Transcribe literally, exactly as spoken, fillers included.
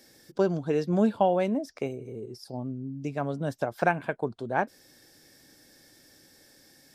de mujeres muy jóvenes que son, digamos, nuestra franja cultural.